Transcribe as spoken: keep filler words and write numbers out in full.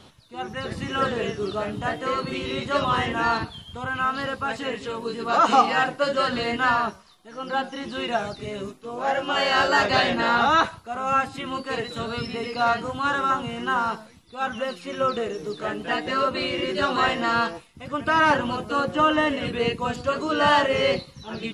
কার দেখছিল রে দুর্গন্ধাতেও বিড়ি জমায় না, তোর নামের পাশে সবুজ বাতি আর তো জ্বলে না, এখন রাত্রি জুইরা কেউ তো আর মায়া লাগায় না, কারো হাসি মুখের ছবি দেখা ঘুমার ভাঙে না, কার ফ্লেক্সি লোডের দোকানটাতেও বিড়ি জমায় না, এখন তার মতো চলে নেবে কষ্ট গুলা রে।